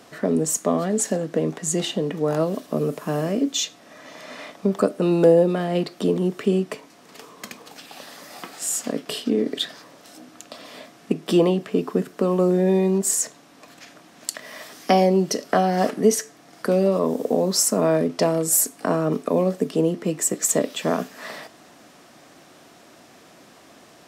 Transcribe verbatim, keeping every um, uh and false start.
from the spine, so they've been positioned well on the page. We've got the mermaid guinea pig. So cute. The guinea pig with balloons. And uh, this girl also does um, all of the guinea pigs, et cetera.